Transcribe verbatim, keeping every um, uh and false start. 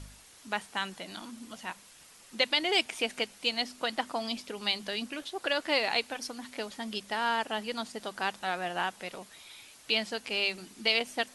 bastante, ¿no? O sea, depende de si es que tienes cuentas con un instrumento. Incluso creo que hay personas que usan guitarras. Yo no sé tocar, la verdad, pero pienso que debe ser